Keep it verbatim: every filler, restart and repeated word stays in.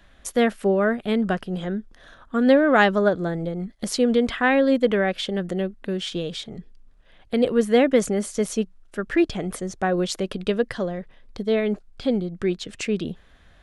Therefore, and Buckingham, on their arrival at London, assumed entirely the direction of the negotiation, and it was their business to seek for pretenses by which they could give a colour to their intended breach of treaty.